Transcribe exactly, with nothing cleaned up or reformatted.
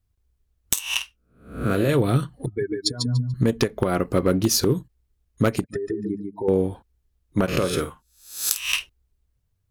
Malewa obedo cam me tekwaro pa bagiso ma kitedi i kor matoco.